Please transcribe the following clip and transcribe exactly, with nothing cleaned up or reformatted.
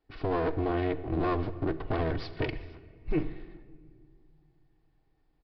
for my love requires faith. Hmm.